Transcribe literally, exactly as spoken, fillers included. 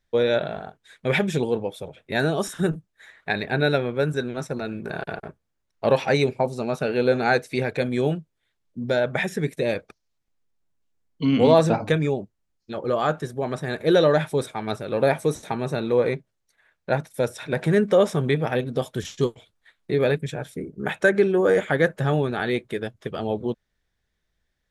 وما بحبش الغربة بصراحة، يعني أنا أصلا يعني أنا لما بنزل مثلا أروح أي محافظة مثلا غير اللي أنا قاعد فيها كام يوم، ب- بحس باكتئاب. والله امم العظيم فاهم. كام يوم. لو لو قعدت أسبوع مثلا، إلا لو رايح فسحة مثلا، لو رايح فسحة مثلا اللي هو إيه، رايح تتفسح. لكن أنت أصلا بيبقى عليك ضغط الشغل، بيبقى عليك مش عارف إيه، محتاج اللي هو إيه، حاجات تهون عليك كده تبقى موجود.